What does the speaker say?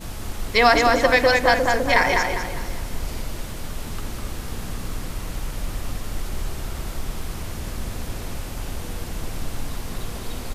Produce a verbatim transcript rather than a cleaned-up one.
Eu acho que você vai gostar dessa viagem.